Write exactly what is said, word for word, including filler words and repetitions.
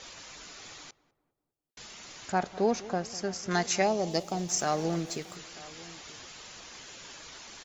картошка с с начала до конца лунтик